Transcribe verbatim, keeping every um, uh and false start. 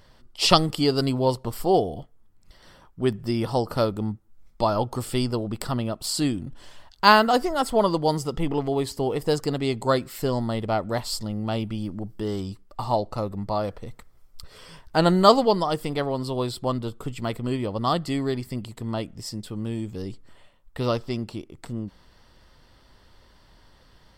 chunkier than he was before with the Hulk Hogan biography that will be coming up soon. And I think that's one of the ones that people have always thought, if there's going to be a great film made about wrestling, maybe it would be a Hulk Hogan biopic. And another one that I think everyone's always wondered, could you make a movie of? And I do really think you can make this into a movie, because I think it can...